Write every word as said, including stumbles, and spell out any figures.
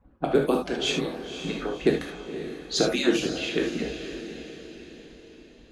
aby oddać się jako opieka, zawierzyć siebie.